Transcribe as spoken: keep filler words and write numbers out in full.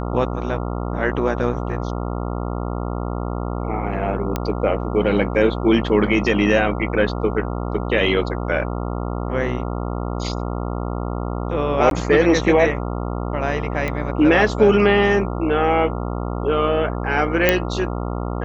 बहुत मतलब हर्ट हुआ था उस दिन। हाँ यार, वो तो काफी बुरा लगता है, स्कूल छोड़ के ही चली जाए आपकी क्रश, तो फिर तो क्या ही हो सकता है। वही तो। और आप स्कूल फिर में उसके कैसे थे, बाद पढ़ाई लिखाई में मतलब मैं आपका? स्कूल में एवरेज